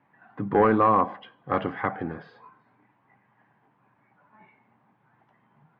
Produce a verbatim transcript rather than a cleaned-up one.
The boy laughed out of happiness.